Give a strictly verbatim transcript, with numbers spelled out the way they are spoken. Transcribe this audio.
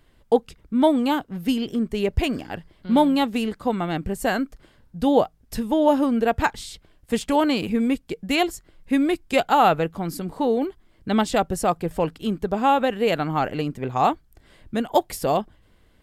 Och många vill inte ge pengar. Mm. Många vill komma med en present. Då tvåhundra pers. Förstår ni hur mycket, dels hur mycket överkonsumtion när man köper saker folk inte behöver, redan har eller inte vill ha. Men också